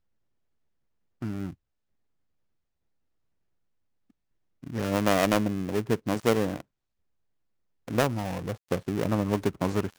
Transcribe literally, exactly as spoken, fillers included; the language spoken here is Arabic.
إمم. يعني أنا أنا من وجهة نظري لأ، ما هو لسه في أنا من وجهة نظري